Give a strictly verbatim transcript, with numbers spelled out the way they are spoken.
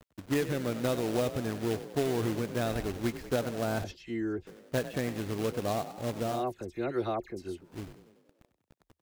give him another weapon in Will Fuller, who went down, I think it was week seven last year. That changes the look of the, of the offense. DeAndre Hopkins is